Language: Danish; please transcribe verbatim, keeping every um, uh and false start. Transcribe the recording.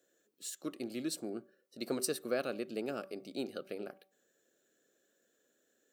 skudt en lille smule, så de kommer til at skulle være der lidt længere, end de egentlig havde planlagt.